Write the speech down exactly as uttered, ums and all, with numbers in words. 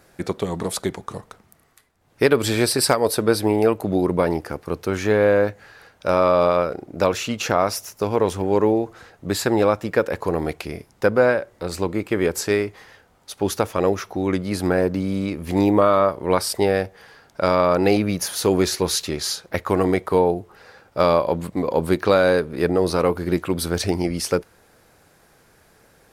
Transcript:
I toto je obrovský pokrok. Je dobře, že jsi sám od sebe zmínil Kubu Urbaníka, protože uh, další část toho rozhovoru by se měla týkat ekonomiky. Tebe z logiky věci spousta fanoušků, lidí z médií vnímá vlastně uh, nejvíc v souvislosti s ekonomikou. Uh, ob, obvykle jednou za rok, kdy klub zveřejní výsledky.